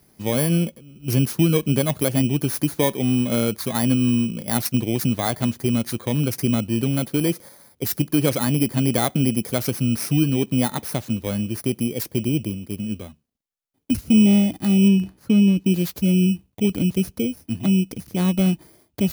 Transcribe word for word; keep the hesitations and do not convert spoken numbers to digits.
wollen, sind Schulnoten dennoch gleich ein gutes Stichwort, um äh, zu einem ersten großen Wahlkampfthema zu kommen, das Thema Bildung natürlich. Es gibt durchaus einige Kandidaten, die die klassischen Schulnoten ja abschaffen wollen. Wie steht die S P D dem gegenüber? Ich finde ein Schulnotensystem gut und wichtig mhm. und ich glaube, dass